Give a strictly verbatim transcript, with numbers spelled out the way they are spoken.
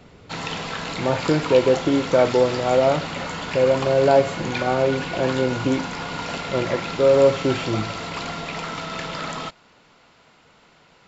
Mushroom Spaghetti Carbonara, Caramelized Maui Onion Dip, and Ootoro Sushi.